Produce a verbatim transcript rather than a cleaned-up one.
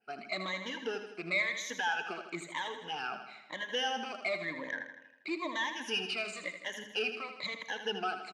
And my new book, The Marriage Sabbatical, is out now and available everywhere. People magazine chose it as an April pick of the month.